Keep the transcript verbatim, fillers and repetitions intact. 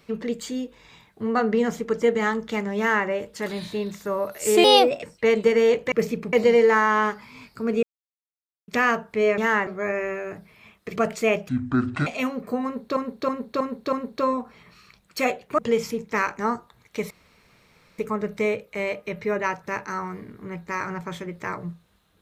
semplici un bambino si potrebbe anche annoiare, cioè nel senso sì. eh, perdere, per, si può perdere la, come dire, per, per, per pazzetti, perché è un conto, un tonto, un tonto, cioè complessità, no? Che secondo te è, è più adatta a un, un'età, a una fascia d'età un